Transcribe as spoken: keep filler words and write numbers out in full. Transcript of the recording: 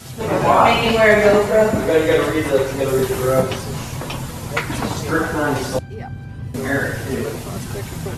Making where it goes from. You gotta, you gotta read the, you gotta read the roads. Strip on the yeah. Eric, too.